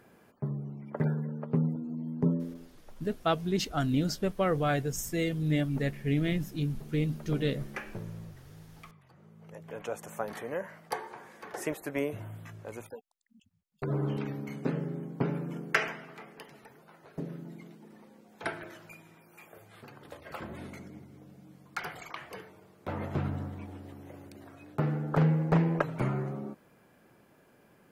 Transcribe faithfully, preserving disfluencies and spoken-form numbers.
They publish a newspaper by the same name that remains in print today. Adjust the fine tuner. Seems to be as if.